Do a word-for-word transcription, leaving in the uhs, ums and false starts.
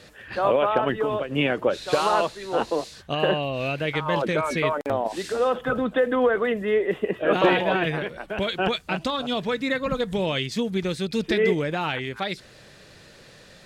Ciao, allora Fabio. Siamo in compagnia qua. Ciao, ciao. Massimo. Oh, dai, che ciao, bel terzetto. Li conosco tutte e due, quindi dai, dai. Pu- pu- Antonio, puoi dire quello che vuoi subito su tutte sì. e due, dai, fai